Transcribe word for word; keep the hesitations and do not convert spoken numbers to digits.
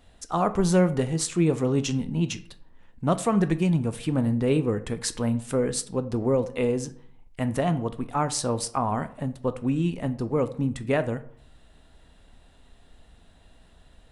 are preserved the history of religion in Egypt, not from the beginning of human endeavor to explain first what the world is, and then what we ourselves are, and what we and the world mean together,